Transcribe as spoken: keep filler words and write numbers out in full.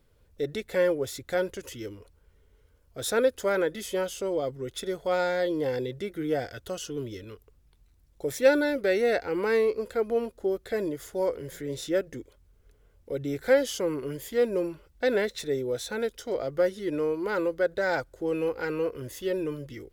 edi kan wɔ sika ntotoyɛ mu. Ɔsane toa n'adesua so wɔ aburokyire hɔ a nya ne degree a ɛtɔ so mmienu. Kofi Annan bɛyɛ aman nkabom kuo kannifoɔ mfirinhyia du. Ɔde kan som mfie num ɛna akyerɛ yi wɔsane to aba yi no ma no bɛda kuo no ano mfie num bio.